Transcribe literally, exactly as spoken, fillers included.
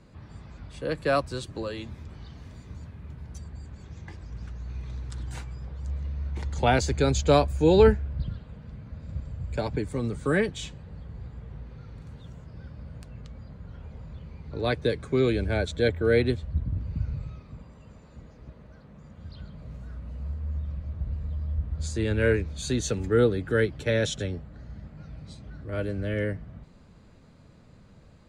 Check out this blade. Classic unstopped Fuller. Copy from the French. I like that quillion, how it's decorated. See in there, see some really great casting right in there.